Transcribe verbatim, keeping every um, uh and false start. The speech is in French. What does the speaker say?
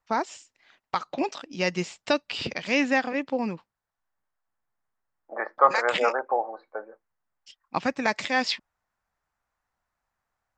face. Par contre, il y a des stocks réservés pour nous. Des stocks La cré- réservés pour vous, c'est-à-dire. En fait, la création